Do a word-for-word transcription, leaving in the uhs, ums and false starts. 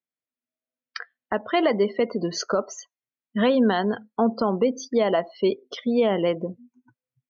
Après la défaite de Skops, Rayman entend Betilla la Fée crier à l'aide.